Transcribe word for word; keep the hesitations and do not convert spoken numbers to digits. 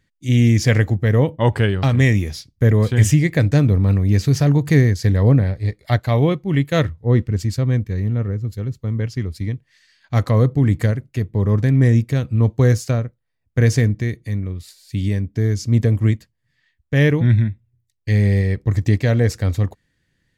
y se recuperó okay, okay. a medias, pero sí. sigue cantando, hermano, y eso es algo que se le abona. Eh, acabo de publicar hoy precisamente ahí en las redes sociales, pueden ver si lo siguen, acabo de publicar que por orden médica no puede estar presente en los siguientes meet and greet, pero uh-huh. eh, porque tiene que darle descanso al